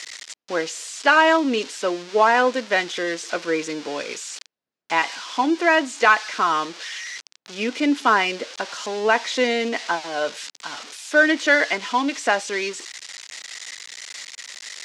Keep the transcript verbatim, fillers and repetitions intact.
where style meets the wild adventures of raising boys. At home threads dot com, you can find a collection of uh, furniture and home accessories